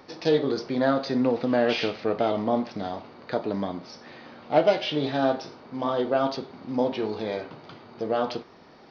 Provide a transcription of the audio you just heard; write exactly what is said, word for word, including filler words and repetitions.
This table has been out in North America for about a month now, a couple of months. I've actually had my router module here, the router